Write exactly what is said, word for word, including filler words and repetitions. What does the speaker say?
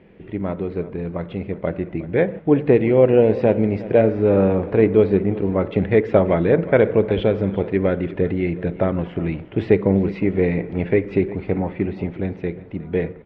Prima doză de vaccin hepatitic B. Ulterior se administrează trei doze dintr-un vaccin hexavalent care protejează împotriva difteriei, tetanusului, tusei convulsive, infecției cu Haemophilus influenzae tip B